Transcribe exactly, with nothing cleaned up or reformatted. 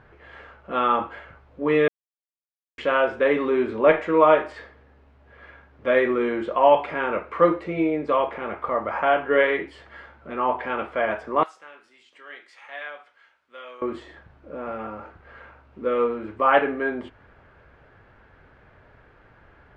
Um, when exercise, they lose electrolytes, they lose all kind of proteins, all kind of carbohydrates, and all kind of fats. And lots of times these drinks have those uh, those vitamins